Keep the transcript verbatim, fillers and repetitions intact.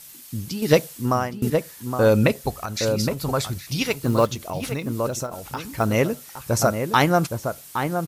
direkt mein direkt äh, MacBook anschließen äh, und zum Beispiel direkt in Logic aufnehmen. Das hat acht Kanäle, das hat Einwand, das hat Einwand.